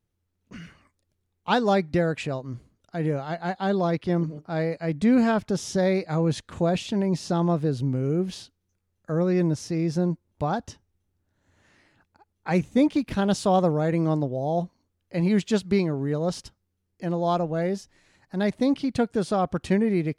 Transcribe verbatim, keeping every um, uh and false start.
I like Derek Shelton. I do. I, I, I like him. Mm-hmm. I, I do have to say I was questioning some of his moves early in the season, but I think he kind of saw the writing on the wall, and he was just being a realist in a lot of ways. And I think he took this opportunity to